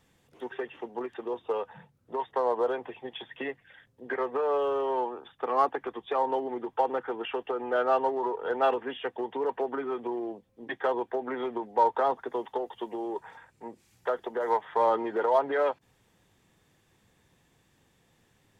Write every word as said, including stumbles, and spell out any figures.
Тук всеки футболист е доста, доста надарен технически. Града, страната като цяло много ми допаднаха, защото е една, много, една различна култура, по-близо до, би казал, по-близо до балканската, отколкото до, както бях в Нидерландия.